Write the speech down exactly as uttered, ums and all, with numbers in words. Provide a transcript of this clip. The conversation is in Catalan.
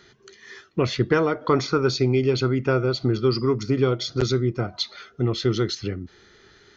L'arxipèlag consta de cinc illes habitades més dos grups d'illots deshabitats en els seus extrems.